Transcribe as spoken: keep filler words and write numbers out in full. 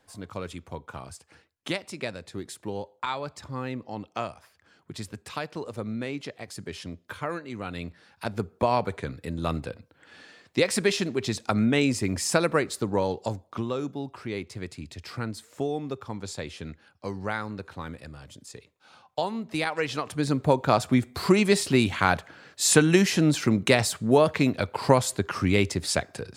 It's an ecology podcast. Get together to explore Our Time on Earth, which is the title of a major exhibition currently running at the Barbican in London. The exhibition, which is amazing, celebrates the role of global creativity to transform the conversation around the climate emergency. On the Outrage and Optimism podcast, we've previously had solutions from guests working across the creative sectors.